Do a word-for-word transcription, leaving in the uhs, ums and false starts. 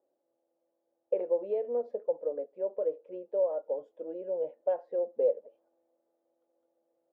El gobierno se comprometió por escrito a construir un espacio verde.